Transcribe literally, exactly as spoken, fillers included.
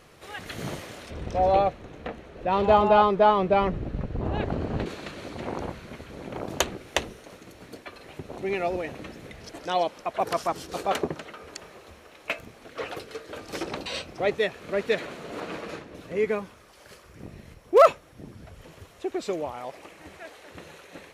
Fall off. Down, down, down, down, down. Bring it all the way in. Now up, up, up, up, up, up, up. Right there, right there. There you go. Woo! Took us a while.